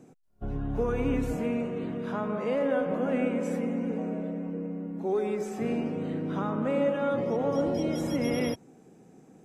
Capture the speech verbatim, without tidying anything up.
कोई सी हमेरा कोई सी कोई सी हमेरा कोई सी